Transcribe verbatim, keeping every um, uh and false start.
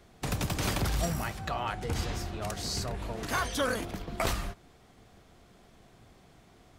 Oh my god, this is, you're so cold. Capture it!